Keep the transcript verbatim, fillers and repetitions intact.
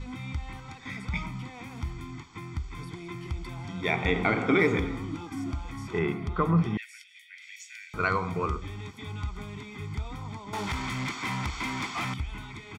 Ya, eh, a ver, tú lo dices. Eh, ¿Cómo se llama Dragon Ball?